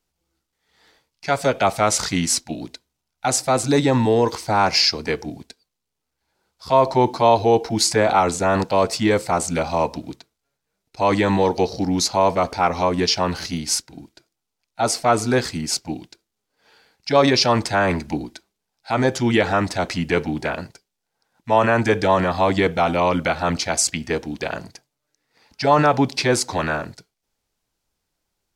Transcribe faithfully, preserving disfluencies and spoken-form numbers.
کف قفس خیس بود. از فضله مرغ فرش شده بود. خاک و کاه و پوست ارزن قاطی فضله ها بود. پای مرغ و خروس ها و پرهایشان خیس بود. از فضله خیس بود. جایشان تنگ بود. همه توی هم تپیده بودند. مانند دانه های بلال به هم چسبیده بودند. جا نبود کز کنند.